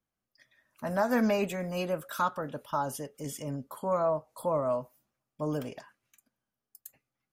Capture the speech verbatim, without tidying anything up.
Another major native copper deposit is in Coro Coro, Bolivia.